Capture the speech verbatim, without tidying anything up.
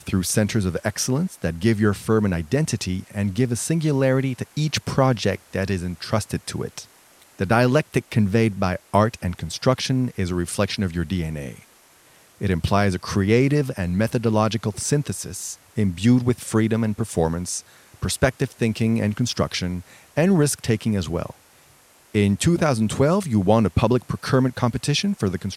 through centers of excellence that give your firm an identity and give a singularity to each project that is entrusted to it. The dialectic conveyed by art and construction is a reflection of your D N A. It implies a creative and methodological synthesis imbued with freedom and performance, perspective thinking and construction, and risk-taking as well. In two thousand twelve, you won a public procurement competition for the construction